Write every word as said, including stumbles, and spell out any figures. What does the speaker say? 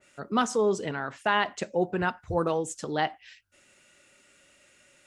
muscles and our fat to open up portals to let